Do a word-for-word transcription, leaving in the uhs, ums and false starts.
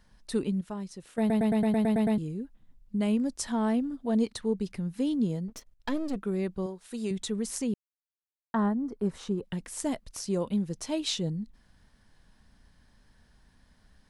To invite a friend, you name a time when it will be convenient and agreeable for you to receive. And if she accepts your invitation,